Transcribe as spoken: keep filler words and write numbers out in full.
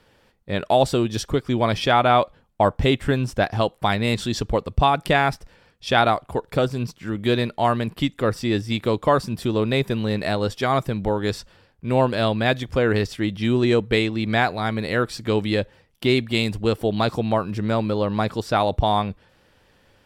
And also just quickly want to shout out our patrons that help financially support the podcast. Shout out Court Cousins, Drew Gooden, Armin, Keith Garcia, Zico, Carson Tulo, Nathan Lynn, Ellis, Jonathan Borges, Norm L, Magic Player History, Julio Bailey, Matt Lyman, Eric Segovia, Gabe Gaines, Wiffle, Michael Martin, Jamel Miller, Michael Salapong,